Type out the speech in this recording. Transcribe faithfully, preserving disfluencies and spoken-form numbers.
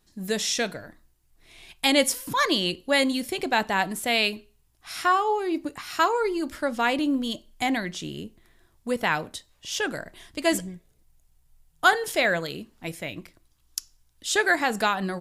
the sugar. And it's funny when you think about that and say, how are you, how are you providing me energy without sugar? Because mm-hmm. unfairly, I think, sugar has gotten a